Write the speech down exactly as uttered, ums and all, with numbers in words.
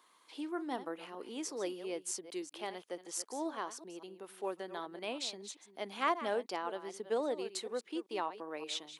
He remembered how easily he had subdued Kenneth at the schoolhouse meeting before the nominations and had no doubt of his ability to repeat the operation.